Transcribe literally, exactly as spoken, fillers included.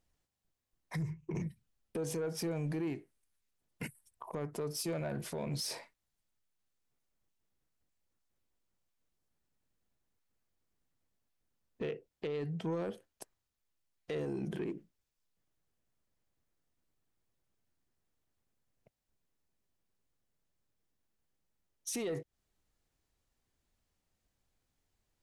Tercera opción, Grid. Cuarta opción, Alphonse. E- Edward Elric. Sí, el